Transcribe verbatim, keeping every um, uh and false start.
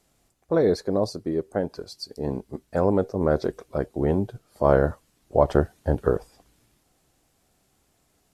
Players can also be apprenticed in elemental magic like wind, fire, water, and earth.